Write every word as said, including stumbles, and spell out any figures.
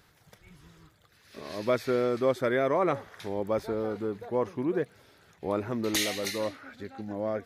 بس دا سریع راله او بس د کار شروع ده او الحمدلله بس دا چې کوم وار